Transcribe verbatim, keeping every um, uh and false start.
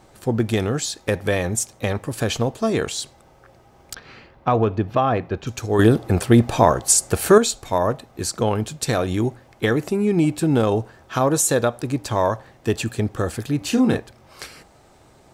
for beginners, advanced, and professional players. I will divide the tutorial in three parts. The first part is going to tell you everything you need to know how to set up the guitar that you can perfectly tune it.